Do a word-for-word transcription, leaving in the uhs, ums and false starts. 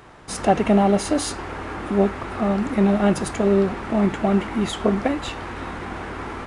Static analysis, work um, in an Ancestral point one Redis workbench.